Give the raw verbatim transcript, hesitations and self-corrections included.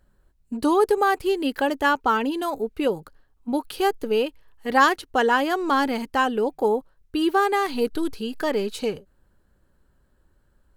ધોધમાંથી નીકળતા પાણીનો ઉપયોગ મુખ્યત્વે રાજપલાયમમાં રહેતા લોકો પીવાના હેતુથી કરે છે.